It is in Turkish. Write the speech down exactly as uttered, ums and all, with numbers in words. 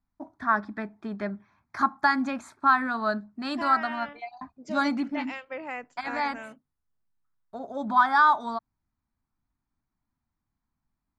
Çok takip ettiydim. Kaptan Jack Sparrow'un. Neydi o adamın adı Ha, ya? Johnny Johnny Depp'le Depp'in. Amber Heard. Evet. Aynen. O, o bayağı olay.